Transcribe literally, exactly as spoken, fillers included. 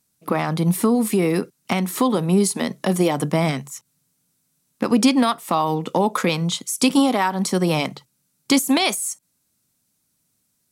ground in full view and full amusement of the other bands. But we did not fold or cringe, sticking it out until the end. Dismiss!